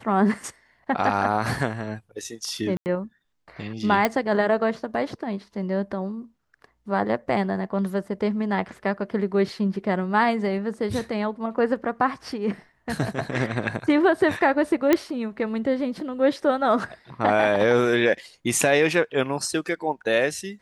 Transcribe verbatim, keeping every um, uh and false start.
Thrones, Ah, faz sentido. entendeu? Entendi. Mas a galera gosta bastante, entendeu? Então vale a pena, né? Quando você terminar, que ficar com aquele gostinho de quero mais, aí você já tem alguma coisa pra partir. Se você ficar com esse gostinho, porque muita gente não gostou, não. Ah, eu, eu já- isso aí eu já, eu não sei o que acontece.